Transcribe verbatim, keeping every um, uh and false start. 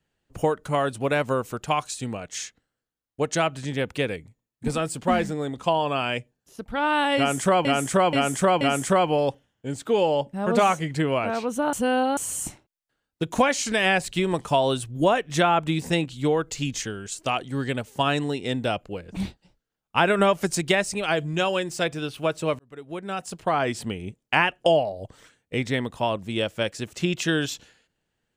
report cards, whatever, for Talks Too Much. What job did you end up getting? Because unsurprisingly, McCall and I Surprise! got in trouble, got in trouble, got in trouble, got in trouble in school that for was, talking too much. That was us. The question to ask you, McCall, is what job do you think your teachers thought you were going to finally end up with? I don't know if it's a guessing. I have no insight to this whatsoever, but it would not surprise me at all, A J McCall at V F X, if teachers